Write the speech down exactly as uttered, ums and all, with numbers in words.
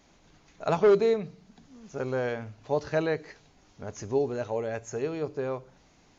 אנחנו יודעים, אצל לפחות חלק מהציבור, בדרך כלל אולי היה צעיר יותר,